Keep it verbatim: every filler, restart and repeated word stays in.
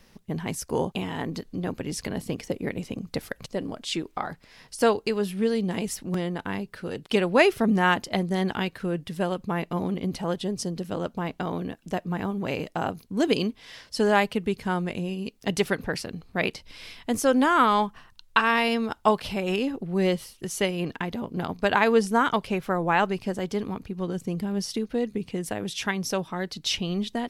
in high school, and nobody's going to think that you're anything different than what you are. So it was really nice when I could get away from that, and then I could develop my own intelligence and develop my own that my own way of living, so that I could become a, a different person, right? And so now I'm okay with saying I don't know, but I was not okay for a while because I didn't want people to think I was stupid, because I was trying so hard to change that